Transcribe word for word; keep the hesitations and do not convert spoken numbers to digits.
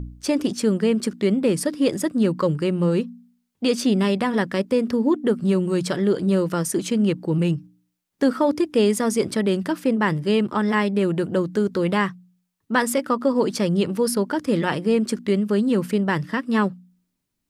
trên thị trường game trực tuyến để xuất hiện rất nhiều cổng game mới. Địa chỉ này đang là cái tên thu hút được nhiều người chọn lựa nhờ vào sự chuyên nghiệp của mình. Từ khâu thiết kế giao diện cho đến các phiên bản game online đều được đầu tư tối đa. Bạn sẽ có cơ hội trải nghiệm vô số các thể loại game trực tuyến với nhiều phiên bản khác nhau.